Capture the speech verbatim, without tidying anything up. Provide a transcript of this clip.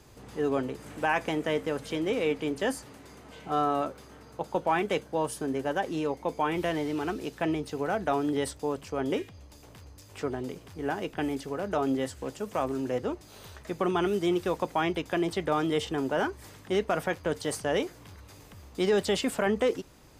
ఇదిగోండి బ్యాక్ ఎంత అయితే వచ్చింది ఎయిట్ ఇంచెస్ ఒక్క పాయింట్ ఎక్కువ వస్తుంది కదా, ఈ ఒక్క పాయింట్ అనేది మనం ఇక్కడి నుంచి కూడా డౌన్ చేసుకోవచ్చు అండి. చూడండి ఇలా ఇక్కడి నుంచి కూడా డౌన్ చేసుకోవచ్చు, ప్రాబ్లం లేదు. ఇప్పుడు మనం దీనికి ఒక పాయింట్ ఇక్కడి నుంచి డౌన్ చేసినాం కదా, ఇది పర్ఫెక్ట్ వచ్చేస్తుంది. ఇది వచ్చేసి ఫ్రంట్